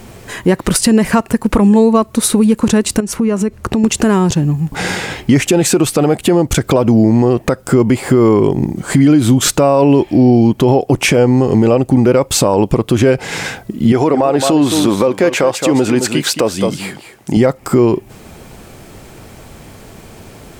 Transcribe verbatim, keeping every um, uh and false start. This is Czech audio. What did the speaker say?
Jak prostě nechat jako promlouvat tu svůj jako řeč, ten svůj jazyk k tomu čtenáři. No. Ještě než se dostaneme k těm překladům, tak bych chvíli zůstal u toho, o čem Milan Kundera psal, protože jeho romány jsou z velké části o mezilidských vztazích. Jak